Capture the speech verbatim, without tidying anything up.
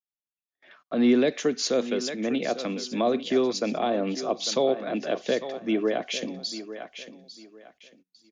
On the electrode surface, the many surface, atoms, many molecules, atoms, and ions absorb and affect the reactions.